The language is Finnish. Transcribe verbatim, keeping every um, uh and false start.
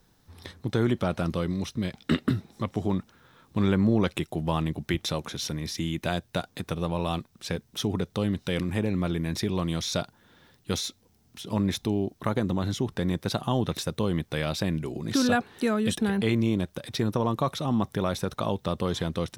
Mutta ylipäätään toi, musta me, mä puhun monelle muullekin kuin vaan niin kuin pitsauksessa niin siitä, että, että tavallaan se suhde toimittajan on hedelmällinen silloin, jos, sä, jos onnistuu rakentamaan sen suhteen niin, että sä autat sitä toimittajaa sen duunissa. Kyllä, joo, just et näin. Ei niin, että, että siinä on tavallaan kaksi ammattilaista, jotka auttaa toisiaan toista,